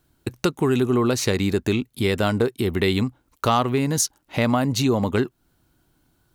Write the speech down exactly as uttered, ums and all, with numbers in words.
രക്തക്കുഴലുകളുള്ള ശരീരത്തിൽ ഏതാണ്ട് എവിടെയും കാവേർനസ് ഹെമാൻജിയോമകൾ